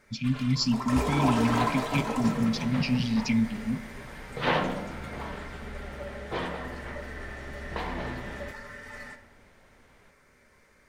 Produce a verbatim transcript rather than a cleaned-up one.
前同事佢花兩萬吉一個共產主義政黨。